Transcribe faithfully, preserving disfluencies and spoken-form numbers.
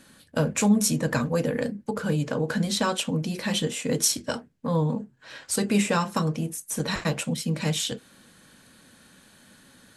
呃中级的岗位的人，不可以的，我肯定是要从低开始学起的，嗯，所以必须要放低姿态，重新开始。